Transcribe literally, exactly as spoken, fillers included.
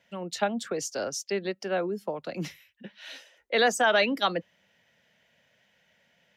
nogle tongue twisters. Det er lidt det, der er udfordringen. Ellers så er der ingen grammatik.